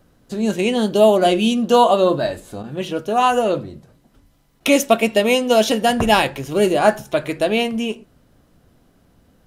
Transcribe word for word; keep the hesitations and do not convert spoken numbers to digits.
Io se io non trovo l'hai vinto, avevo perso. Invece l'ho trovato e ho vinto. Che spacchettamento, lasciate tanti like se volete altri spacchettamenti.